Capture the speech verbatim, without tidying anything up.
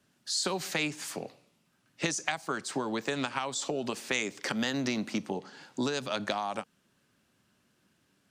so faithful. His efforts were within the household of faith, commending people, live a God